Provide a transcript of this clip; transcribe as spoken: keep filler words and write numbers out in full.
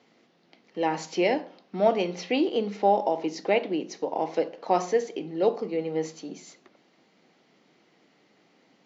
Last year, more than three in four of its graduates were offered courses in local universities.